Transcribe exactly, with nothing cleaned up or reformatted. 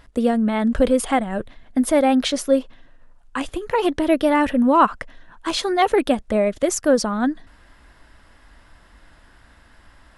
The young man put his head out and said anxiously, "I think I had better get out and walk. I shall never get there if this goes on."